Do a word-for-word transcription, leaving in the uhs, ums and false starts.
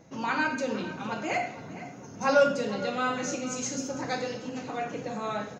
মানার জন্য, আমাদের ভালোর জন্য। যেমন আমরা শিখেছি সুস্থ থাকার জন্য কী কী খাবার খেতে হয়,